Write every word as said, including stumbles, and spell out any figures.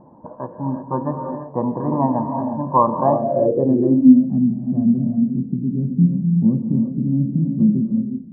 Construction project tendering and construction contract, site analysis and standard specification, post estimation, project